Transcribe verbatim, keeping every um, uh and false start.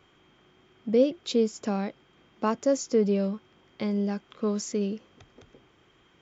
Bake Cheese Tart Butter Studio and Lacoste